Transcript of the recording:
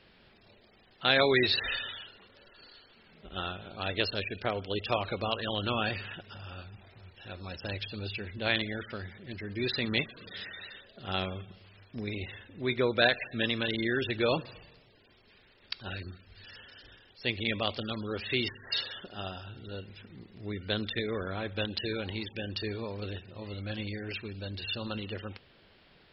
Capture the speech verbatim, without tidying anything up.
I always, uh, I guess I should probably talk about Illinois. Uh, have my thanks to Mister Deininger for introducing me. Uh, we we go back many, many years ago. I'm thinking about the number of feasts uh, that we've been to, or I've been to, and he's been to over the over the many years. We've been to so many different